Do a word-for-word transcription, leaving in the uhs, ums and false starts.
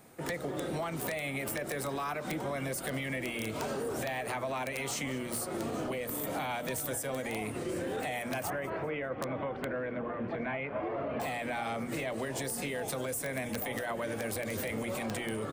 Pick one thing, it's that there's a lot of people in this community that have a lot of issues with uh, this facility, and that's very clear from the folks that are in the room tonight. And um, yeah, we're just here to listen and to figure out whether there's anything we can do